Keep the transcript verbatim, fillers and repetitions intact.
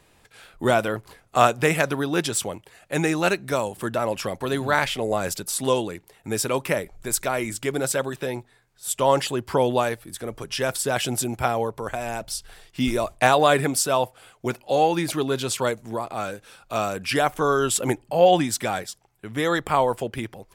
rather, uh, they had the religious one, and they let it go for Donald Trump, or they rationalized it slowly, and they said, okay, this guy, he's given us everything, staunchly pro-life, he's going to put Jeff Sessions in power, perhaps. He uh, allied himself with all these religious right, uh, uh, Jeffers, I mean, all these guys, very powerful people.